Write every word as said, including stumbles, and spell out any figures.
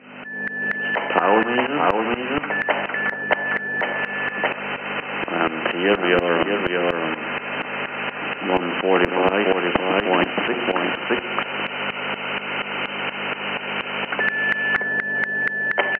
tausend, tausend. And here we are, here we are on one forty-five, forty-five point six, point six.